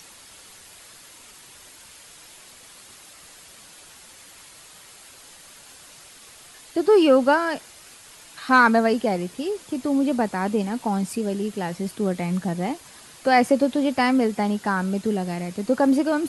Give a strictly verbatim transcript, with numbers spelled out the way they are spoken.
तो तू योगा, हाँ मैं वही कह रही थी कि तू मुझे बता देना कौन सी वाली क्लासेस तू अटेंड कर रहा है। तो ऐसे तो तुझे टाइम मिलता नहीं, काम में तू लगा रहता है, तो कम से कम